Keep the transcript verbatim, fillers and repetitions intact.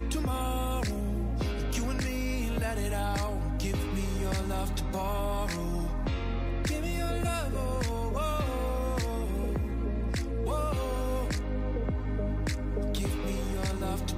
Tomorrow, you and me, let it out. Give me your love to borrow. Give me your love, oh, oh, oh, oh. Give me your love to